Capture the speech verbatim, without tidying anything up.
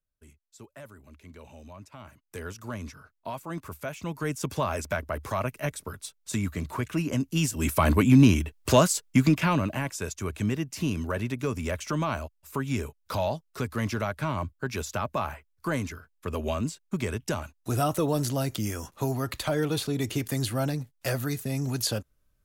so everyone can go home on time. There's Grainger, offering professional-grade supplies backed by product experts, so you can quickly and easily find what you need. Plus, you can count on access to a committed team ready to go the extra mile for you. Call, click Grainger dot com, or just stop by. Grainger, for the ones who get it done. Without the ones like you, who work tirelessly to keep things running, everything would set...